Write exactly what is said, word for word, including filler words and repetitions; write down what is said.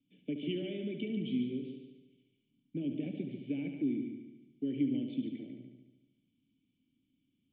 Like, here I am again, Jesus. No, that's exactly where he wants you to come.